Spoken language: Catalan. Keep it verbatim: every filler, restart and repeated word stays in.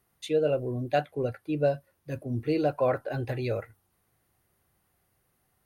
de la voluntat col·lectiva de complir l'acord anterior.